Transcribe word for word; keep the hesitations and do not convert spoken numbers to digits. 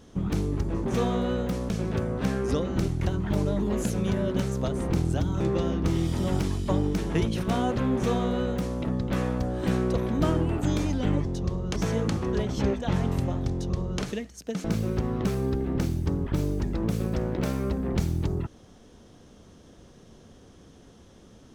Soll, soll, kann oder muss mir das, was sah, überlegt noch, ob ich fragen soll. Doch machen Sie laut toll, sie lächelt einfach toll. Vielleicht ist besser.